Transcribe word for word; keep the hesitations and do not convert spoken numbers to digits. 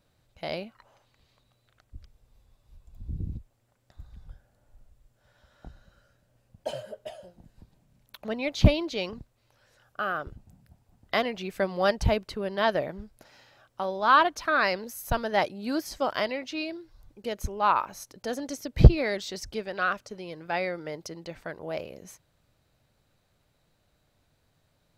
Okay. When you're changing um, energy from one type to another, a lot of times some of that useful energy gets lost. It doesn't disappear, it's just given off to the environment in different ways.